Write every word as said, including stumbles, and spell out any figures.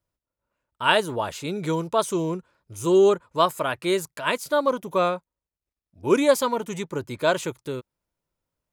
आयज वाशीन घेवन जोर वा फ्राकेझ कांयच ना मरे तुका? बरी आसा मरे तुजी प्रतिकारशक्त.